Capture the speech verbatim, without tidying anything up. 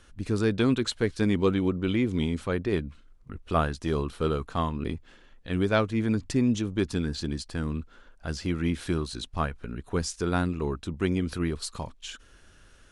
"Because I don't expect anybody would believe me if I did," replies the old fellow calmly, and without even a tinge of bitterness in his tone, as he refills his pipe and requests the landlord to bring him three of Scotch.